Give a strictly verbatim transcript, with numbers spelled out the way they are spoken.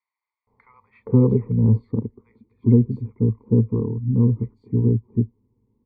Coalition airstrikes later destroyed several North of Kuwait cities.